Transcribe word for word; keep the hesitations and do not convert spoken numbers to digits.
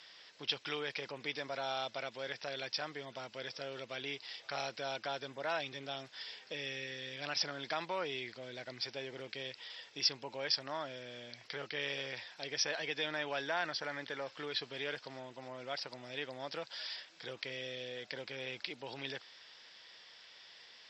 muchos clubes que compiten para, para poder estar en la Champions o para poder estar en Europa League cada, cada temporada, intentan eh, ganárselo en el campo, y con la camiseta yo creo que dice un poco eso, ¿no? Eh, creo que hay que ser, hay que tener una igualdad, no solamente los clubes superiores como, como el Barça, como Madrid, como otros. Creo que, creo que equipos humildes